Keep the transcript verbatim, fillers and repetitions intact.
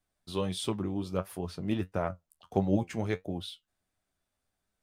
decisões sobre o uso da força militar como último recurso.